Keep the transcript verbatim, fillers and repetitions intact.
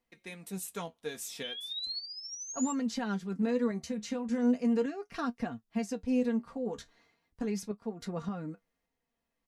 Get them to stop this shit. A woman charged with murdering two children in the Ruakaka has appeared in court. Police were called to a home